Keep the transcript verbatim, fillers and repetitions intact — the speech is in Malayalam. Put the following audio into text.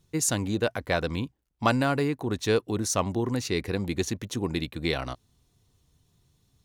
സംഗീത അക്കാദമി മന്നാഡയെക്കുറിച്ച് ഒരു സമ്പൂർണ്ണ ശേഖരം വികസിപ്പിച്ചുകൊണ്ടിരിക്കുകയാണ്.